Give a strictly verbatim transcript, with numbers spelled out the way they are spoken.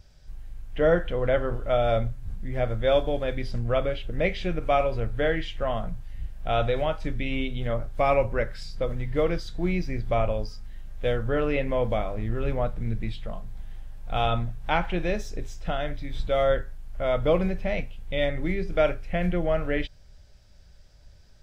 dirt or whatever uh, you have available, maybe some rubbish, but make sure the bottles are very strong. Uh, they want to be, you know, bottle bricks. So when you go to squeeze these bottles, they're really immobile. You really want them to be strong. Um, after this, it's time to start uh, building the tank, and we used about a ten to one ratio.